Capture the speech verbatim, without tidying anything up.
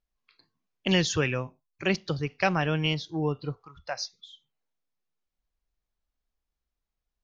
En el suelo, restos de camarones u otros crustáceos.